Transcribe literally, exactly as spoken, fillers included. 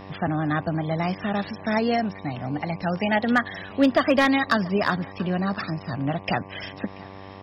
فنوانا بمللاي سارة في الصاية مسنايلو مقالة توزينا دما وانت خيدانا أبزي أب استديونا بحنساب نركب